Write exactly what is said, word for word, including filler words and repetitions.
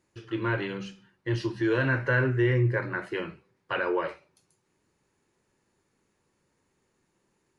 primarios en su ciudad natal de Encarnación, Paraguay.